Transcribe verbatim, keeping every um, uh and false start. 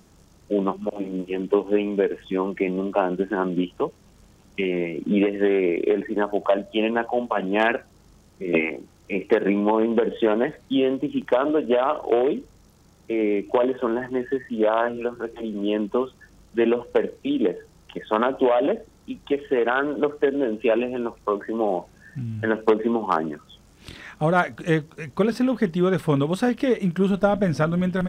unos movimientos de inversión que nunca antes se han visto, eh, y desde el SINAFOCAL quieren acompañar eh, este ritmo de inversiones, identificando ya hoy eh, cuáles son las necesidades y los requerimientos de los perfiles que son actuales y que serán los tendenciales en los próximos, mm. en los próximos años. Ahora, eh, ¿cuál es el objetivo de fondo? Vos sabés que incluso estaba pensando mientras